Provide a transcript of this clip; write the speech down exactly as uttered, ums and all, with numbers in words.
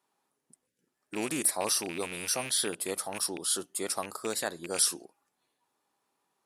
芦绿草属又名双翅蕨床属是蕨床科下的一个属。